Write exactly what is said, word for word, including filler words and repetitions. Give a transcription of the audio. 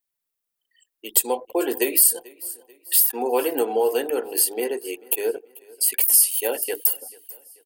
yettmuqul deg-s s tmuɣli n umuḍin ur nezmir ad yekker seg tesga i t-yeṭṭfen.